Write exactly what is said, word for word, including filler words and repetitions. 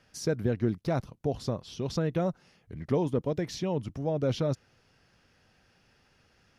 sept virgule quatre pour cent sur cinq ans. Une clause de protection du pouvoir d'achat